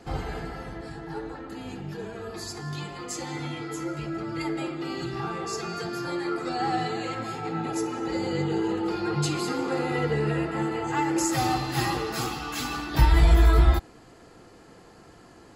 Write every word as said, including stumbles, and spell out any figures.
I'm a big girl, so give it time to people that make me hurt. Sometimes when I cry, it makes me better. I'm choosing better now that I accept.